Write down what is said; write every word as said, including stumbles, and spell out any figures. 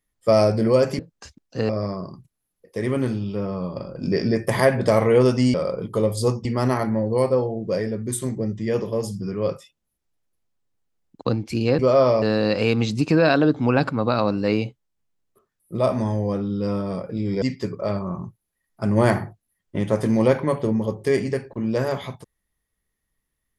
فدلوقتي آه، آه، تقريبا ال- ال- الاتحاد بتاع الرياضة دي، آه، القفازات دي منع الموضوع ده وبقى يلبسهم جوانتيات غصب دلوقتي. دي كونتيات. بقى آه، هي مش دي كده قلبت ملاكمة بقى ولا ايه؟ لا، ما هو ال ال- دي بتبقى انواع. يعني بتاعت الملاكمة بتبقى مغطية ايدك كلها حتى